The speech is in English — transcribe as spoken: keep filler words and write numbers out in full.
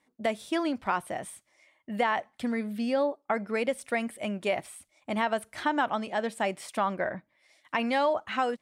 the healing process that can reveal our greatest strengths and gifts and have us come out on the other side stronger. I know how